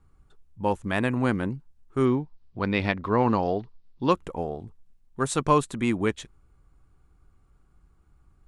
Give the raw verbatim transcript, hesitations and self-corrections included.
both men and women, who, when they had grown old, looked old, were supposed to be witches.